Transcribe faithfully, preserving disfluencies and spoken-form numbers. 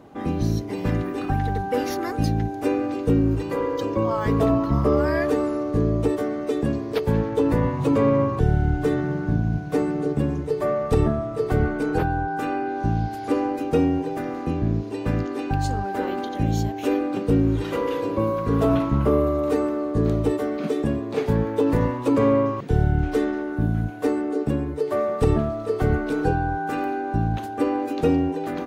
Nice. And we're going to the basement to park the car. So we're going to the reception.